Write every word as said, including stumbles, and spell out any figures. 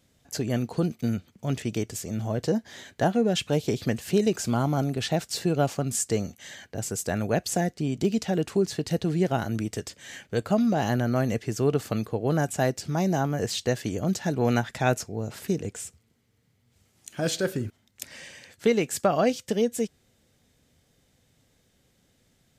zu Ihren Kunden und wie geht es Ihnen heute? Darüber spreche ich mit Felix Marmann, Geschäftsführer von Sting. Das ist eine Website, die digitale Tools für Tätowierer anbietet. Willkommen bei einer neuen Episode von Corona-Zeit. Mein Name ist Steffi und hallo nach Karlsruhe, Felix. Hi Steffi. Felix, bei euch dreht sich